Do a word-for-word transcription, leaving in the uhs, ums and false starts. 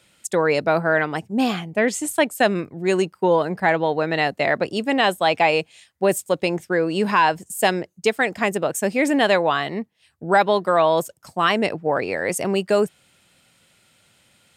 story about her. And I'm like, man, there's just like some really cool, incredible women out there. But even as like I was flipping through, you have some different kinds of books. So here's another one, Rebel Girls, Climate Warriors. And we go